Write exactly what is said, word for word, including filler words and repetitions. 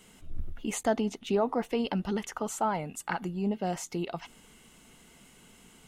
He studied geography and political science at the University of